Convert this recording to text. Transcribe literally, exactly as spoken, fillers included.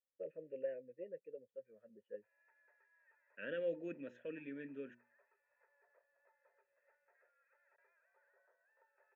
الحمد لله يا عم، فينك كده مختفي محدش شايف؟ انا موجود، مسحول اليومين دول.